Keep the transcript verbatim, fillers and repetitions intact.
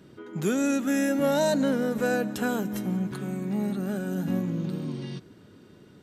दिल भी मान बैठा तुमको मेरा